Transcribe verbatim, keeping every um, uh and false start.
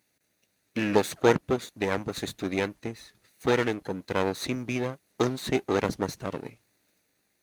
Los cuerpos de ambos estudiantes fueron encontrados sin vida once horas más tarde.